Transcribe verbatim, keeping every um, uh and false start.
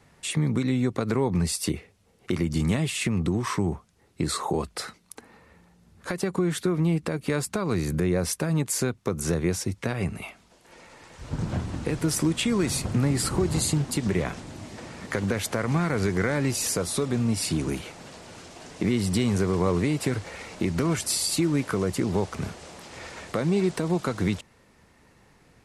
Чьими были ее подробности и леденящим душу исход. Хотя кое-что в ней так и осталось, да и останется под завесой тайны. Это случилось на исходе сентября, когда шторма разыгрались с особенной силой. Весь день завывал ветер, и дождь с силой колотил в окна. По мере того, как вечер